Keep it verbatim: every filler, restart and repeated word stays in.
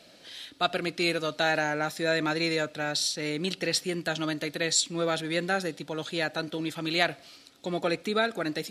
Va a permitir dotar a la ciudad de Madrid de otras eh, mil trescientas noventa y tres nuevas viviendas de tipología tanto unifamiliar como colectiva, el cuarenta y cinco